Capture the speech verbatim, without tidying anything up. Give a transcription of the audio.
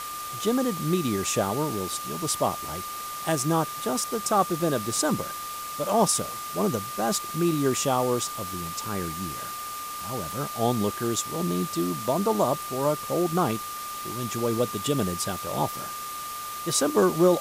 Geminid meteor shower will steal the spotlight as not just the top event of December, but also one of the best meteor showers of the entire year. However, onlookers will need to bundle up for a cold night to enjoy what the Geminids have to offer. December will